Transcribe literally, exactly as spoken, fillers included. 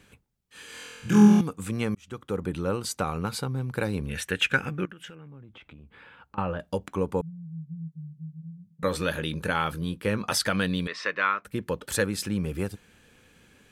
Dům, v němž doktor bydlel, stál na samém kraji městečka a byl docela maličký, ale obklopen rozlehlým trávníkem a s kamennými sedátky pod převislými větvemi.